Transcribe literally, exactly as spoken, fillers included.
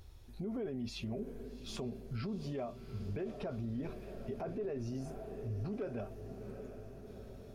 Nouvelle émission sont Joudia Belkabir et Abdelaziz Boudada.